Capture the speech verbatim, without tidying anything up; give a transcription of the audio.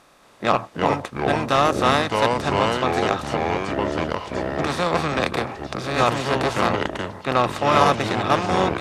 Ja, und bin da seit September zweitausendachtzehn. Und das ist ja auch in der Ecke. Das ist ja nicht so interessant. Genau, vorher habe ich in Hamburg